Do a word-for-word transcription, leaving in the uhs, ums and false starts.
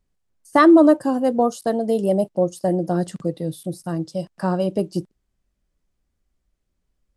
Sen bana kahve borçlarını değil yemek borçlarını daha çok ödüyorsun sanki. Kahveyi pek ciddi.